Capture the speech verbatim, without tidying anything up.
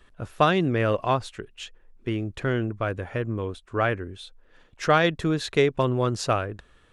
A fine male ostrich, being turned by the headmost riders, tried to escape on one side,